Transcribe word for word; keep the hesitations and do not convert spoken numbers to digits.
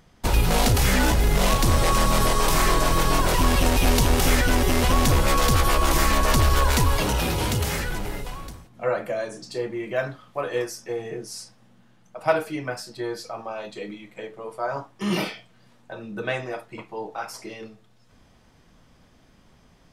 Alright guys, it's J B again. What it is, is I've had a few messages on my J B U K profile and they're mainly of people asking